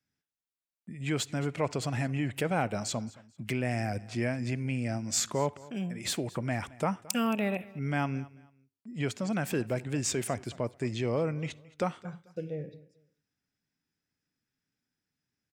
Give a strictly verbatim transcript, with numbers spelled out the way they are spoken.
just när vi pratar om sådana här mjuka värden som glädje, gemenskap, mm. det är svårt att mäta. Ja, det är det. Men just en sån här feedback visar ju faktiskt på att det gör nytta. Absolut.